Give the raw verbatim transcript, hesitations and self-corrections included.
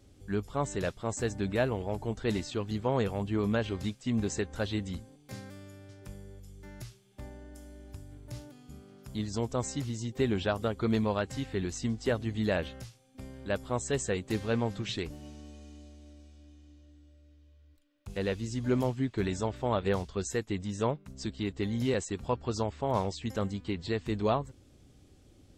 Le prince et la princesse de Galles ont rencontré les survivants et rendu hommage aux victimes de cette tragédie. Ils ont ainsi visité le jardin commémoratif et le cimetière du village. La princesse a été vraiment touchée. Elle a visiblement vu que les enfants avaient entre sept et dix ans, ce qui était lié à ses propres enfants, a ensuite indiqué Jeff Edwards.